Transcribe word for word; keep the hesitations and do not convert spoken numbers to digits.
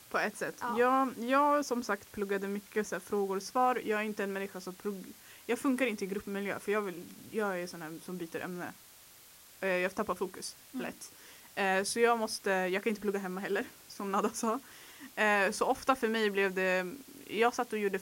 På ett sätt. Ja. Jag, jag som sagt pluggade mycket så här, frågor och svar. Jag är inte en människa som plugg... Jag funkar inte i gruppmiljö för jag, vill, jag är sån här som byter ämne. Jag tappar fokus mm. lätt. Så jag måste, jag kan inte plugga hemma heller, som Nada sa. Så ofta för mig blev det, jag satt och gjorde